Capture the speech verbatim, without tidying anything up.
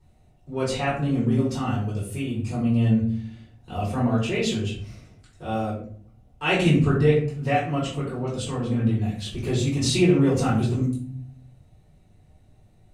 what's happening in real time with a feed coming in uh, from our chasers, uh, I can predict that much quicker what the storm is going to do next, because you can see it in real time. Because the